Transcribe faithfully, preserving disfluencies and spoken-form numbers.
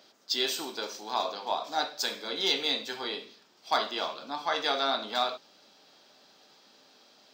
结束的符号的话，那整个页面就会坏掉了。那坏掉当然你要